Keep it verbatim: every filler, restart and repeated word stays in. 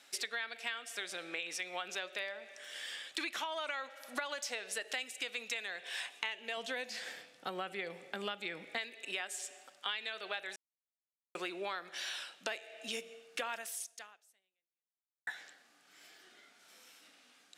Instagram accounts, there's amazing ones out there. Do we call out our relatives at Thanksgiving dinner? Aunt Mildred, I love you, I love you. And yes, I know the weather's really warm, but you gotta stop saying it.